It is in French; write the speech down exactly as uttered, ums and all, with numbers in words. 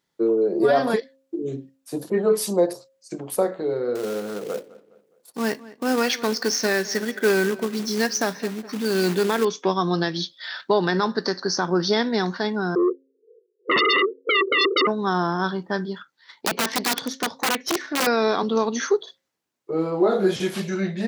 Heu et Ouais, ouais. après, c'est c'est très dur de s'y mettre. C'est pour ça que ouais, ouais, ouais, Ouais, ouais, ouais, je pense que c'est c'est vrai que le le covid dix-neuf, ça a fait beaucoup de de mal au sport, à mon avis. Bon, maintenant, peut-être que ça revient, mais enfin, heu long à à rétablir et tu as fait d'autres sports collectifs, heu, en dehors du foot? Heu, ouais, beh, j'ai fait du rugby.